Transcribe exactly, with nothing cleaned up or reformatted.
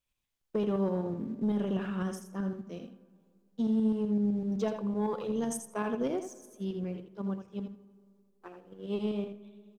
pero me relaja bastante. Y mm, ya como en las tardes, sí me tomo el tiempo para leer